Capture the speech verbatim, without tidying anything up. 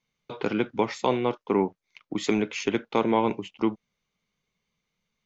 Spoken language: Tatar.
терлек баш санын арттыру, үсемлекчелек тармагын үстерү